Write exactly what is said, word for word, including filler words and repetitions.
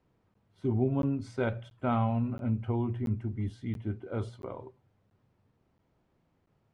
The woman sat down and told him to be seated as well.